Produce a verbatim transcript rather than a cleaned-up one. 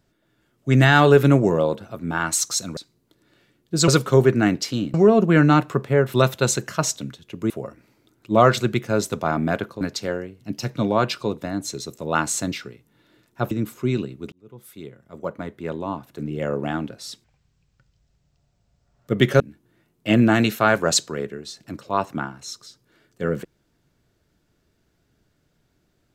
We now live in a world of masks and it is because of COVID nineteen, a world we are not prepared for, left us accustomed to breathe for, largely because the biomedical, sanitary, and technological advances of the last century have been breathing freely with little fear of what might be aloft in the air around us. But because N ninety-five respirators and cloth masks, they're available.